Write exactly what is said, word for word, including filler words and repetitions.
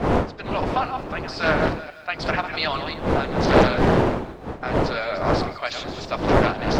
It's been a lot of fun. Thanks, uh, thanks for having me on and, uh, and uh, asking questions and stuff like that.